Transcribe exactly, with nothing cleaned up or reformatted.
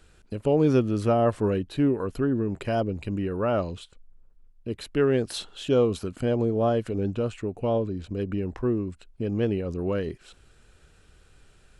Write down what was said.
If only the desire for a two- or three-room cabin can be aroused, experience shows that family life and industrial qualities may be improved in many other ways.